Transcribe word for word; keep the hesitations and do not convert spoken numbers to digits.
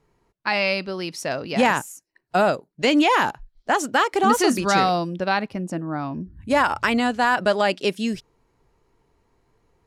I believe so, yes. Yeah. Oh, then yeah. That's That could also be true. This is Rome. The Vatican's in Rome. Yeah, I know that. But like if you